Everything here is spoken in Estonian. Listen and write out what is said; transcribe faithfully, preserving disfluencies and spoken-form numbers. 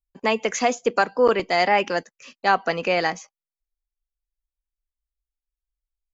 näiteks hästi parkuurida ja räägivad jaapani keeles.